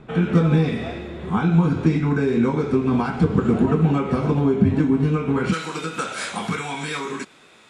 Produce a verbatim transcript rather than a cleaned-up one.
തന്നെ ആത്മഹത്യയിലൂടെ ലോകത്തിൽ നിന്ന് മാറ്റപ്പെട്ട് കുടുംബങ്ങൾ തകർന്നുപോയി പിഞ്ചു കുഞ്ഞുങ്ങൾക്ക് വിഷം കൊടുത്തിട്ട് അപ്പനും അമ്മയും അവരോട്